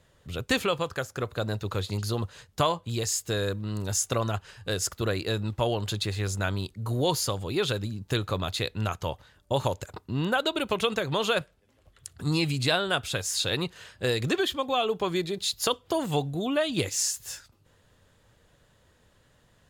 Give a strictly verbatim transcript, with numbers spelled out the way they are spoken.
że tyflopodcast kropka net ukośnik Zoom to jest y, strona, y, z której y, połączycie się z nami głosowo, jeżeli tylko macie na to ochotę. Na dobry początek może niewidzialna przestrzeń. Y, gdybyś mogła, Alu, powiedzieć, co to w ogóle jest?